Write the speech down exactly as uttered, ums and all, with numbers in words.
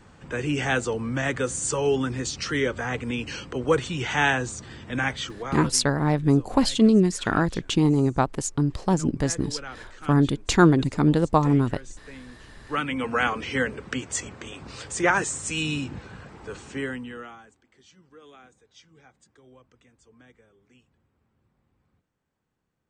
that he has Omega Soul in his tree of agony, but what he has in actuality... Now, sir, I have been questioning Mister Arthur Channing about this unpleasant business, for I'm determined to come to the bottom of it. Running around here in the B T B. See, I see the fear in your eyes because you realize that you have to go up against Omega Elite.